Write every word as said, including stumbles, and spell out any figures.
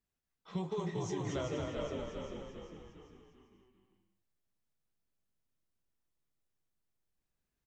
Uy, sí, claro, claro.